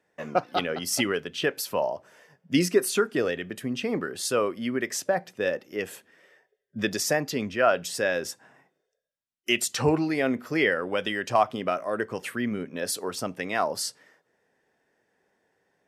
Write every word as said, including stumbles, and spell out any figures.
and, you know, you see where the chips fall. These get circulated between chambers. So you would expect that if the dissenting judge says, it's totally unclear whether you're talking about Article three mootness or something else,